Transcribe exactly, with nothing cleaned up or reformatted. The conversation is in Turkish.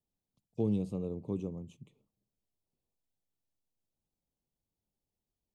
Konya sanırım kocaman çünkü.